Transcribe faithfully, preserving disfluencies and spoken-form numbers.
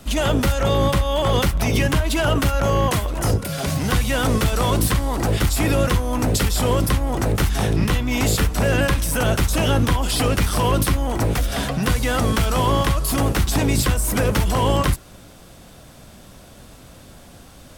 نگم برات دیگه نگم برات نگم براتون چی دارون چشاتون نمیشه پلک زد چقدر ماه شدی خاتون نگم براتون چه میچسبه باهات